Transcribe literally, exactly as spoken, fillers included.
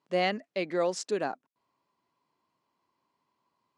Then a girl stood up.